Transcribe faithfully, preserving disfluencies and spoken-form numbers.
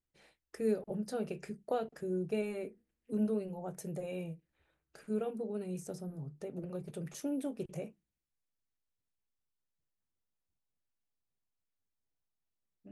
그 엄청 이렇게 극과 극의 운동인 것 같은데 그런 부분에 있어서는 어때? 뭔가 이렇게 좀 충족이 돼?